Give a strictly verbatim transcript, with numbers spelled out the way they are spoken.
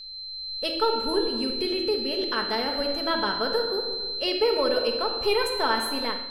ଏକ ଭୁଲ୍ utility bill ଆଦାୟ ହୋଇଥିବା ବାବଦକୁ ଏବେ ମୋର ଏକ ଫେରସ୍ତ ଆସିଲା।